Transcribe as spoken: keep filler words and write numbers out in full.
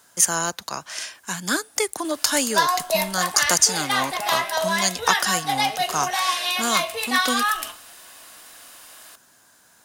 さとか、あ、なんでこの太陽ってこんなの形なのとか、こんなに赤いのとか、まあ本当に